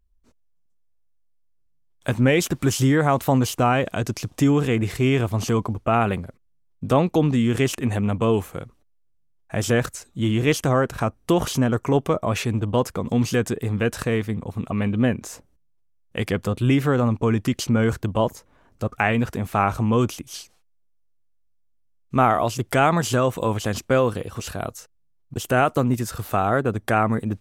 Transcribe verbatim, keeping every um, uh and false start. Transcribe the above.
Het meeste plezier haalt Van der Staaij uit het subtiel redigeren van zulke bepalingen. Dan komt de jurist in hem naar boven. Hij zegt, je juristenhart gaat toch sneller kloppen als je een debat kan omzetten in wetgeving of een amendement. Ik heb dat liever dan een politiek smeuig debat dat eindigt in vage moties. Maar als de Kamer zelf over zijn spelregels gaat, bestaat dan niet het gevaar dat de Kamer in de